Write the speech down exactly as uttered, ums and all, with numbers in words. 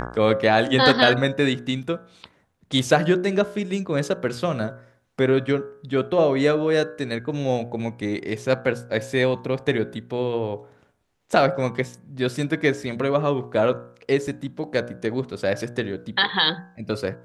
como que alguien Ajá. totalmente distinto. Quizás yo tenga feeling con esa persona, pero yo, yo todavía voy a tener como, como que esa pers- ese otro estereotipo, ¿sabes? Como que s- yo siento que siempre vas a buscar ese tipo que a ti te gusta, o sea, ese estereotipo. Ajá. Entonces,